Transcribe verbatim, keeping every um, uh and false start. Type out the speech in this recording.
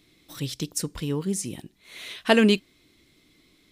richtig zu priorisieren. Hallo Nico.